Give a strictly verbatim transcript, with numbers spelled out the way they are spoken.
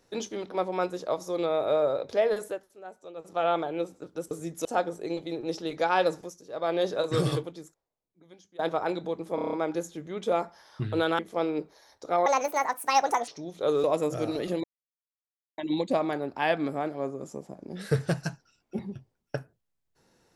ein Spiel mitgemacht, wo man sich auf so eine äh, Playlist setzen lässt und das war am Ende, das sieht so Tages irgendwie nicht legal, das wusste ich aber nicht. Also da wurde dieses Gewinnspiel einfach angeboten von meinem Distributor mhm. und dann habe ich von dreihundert Listeners auf zwei runtergestuft. Also so aus, als würden ja. ich und meine Mutter meine Alben hören, aber so ist das halt nicht.